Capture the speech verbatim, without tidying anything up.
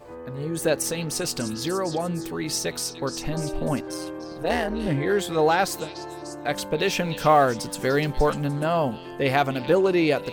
and use that same system, zero, one, three, six, or ten points. Then, here's the last thing. Expedition cards, it's very important to know. They have an ability at the